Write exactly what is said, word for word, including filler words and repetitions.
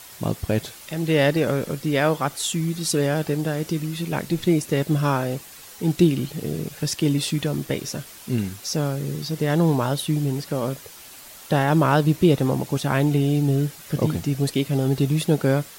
meget bredt. Jamen det er det, og, og de er jo ret syge desværre, dem der er i dialyse. Langt de fleste af dem har øh, en del øh, forskellige sygdomme bag sig. Mm. Så, øh, så det er nogle meget syge mennesker, og der er meget, vi beder dem om at gå til egen læge med, fordi okay. de måske ikke har noget med dialysen at gøre.